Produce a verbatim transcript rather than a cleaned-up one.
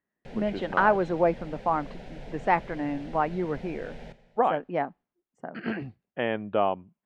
mention, nice. I was away from the farm t this afternoon while you were here. Right. So, yeah. So. And um,